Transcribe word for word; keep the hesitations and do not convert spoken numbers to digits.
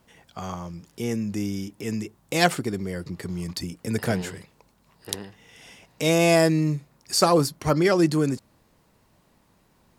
um, in the in the African American community in the country, mm-hmm. and so I was primarily doing the